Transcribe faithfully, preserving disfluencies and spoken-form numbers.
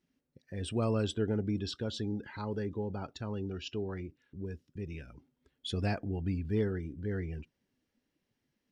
as well as they're going to be discussing how they go about telling their story with video. So that will be very, very interesting.